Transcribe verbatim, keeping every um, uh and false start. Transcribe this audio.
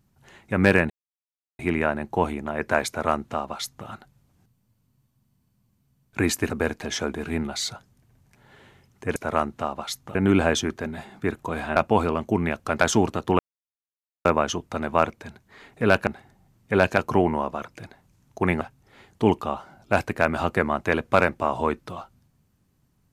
ja meren hiljainen kohina etäistä rantaa vastaan. Ristillä Bertelschöldin rinnassa. Teidän rantaa vastaan. Ylhäisyytenne virkkoi hän Pohjolan kunniakkaan tai suurta tulevaisuuttanne varten. Eläkän, eläkää kruunua varten. Kuninga, tulkaa, lähtekäämme hakemaan teille parempaa hoitoa.